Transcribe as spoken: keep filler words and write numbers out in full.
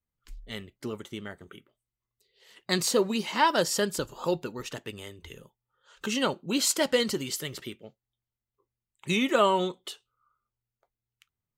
and deliver to the American people. And so we have a sense of hope that we're stepping into. Because, you know, we step into these things, people. You don't